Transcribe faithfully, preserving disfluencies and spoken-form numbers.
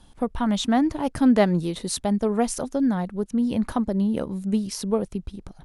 For punishment, I condemn you to spend the rest of the night with me in company of these worthy people.